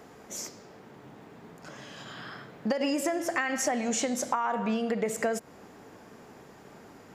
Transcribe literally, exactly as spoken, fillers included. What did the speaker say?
The reasons and solutions are being discussed.